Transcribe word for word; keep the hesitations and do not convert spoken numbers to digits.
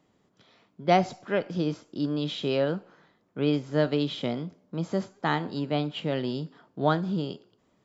despite his initial reservation Mister Tan eventually won he